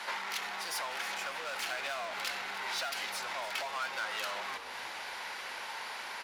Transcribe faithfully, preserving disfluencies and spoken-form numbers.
是从全部的材料下去之后，包含奶油。